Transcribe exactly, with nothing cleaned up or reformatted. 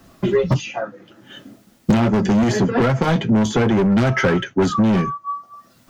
Neither the use of graphite nor sodium nitrate was new.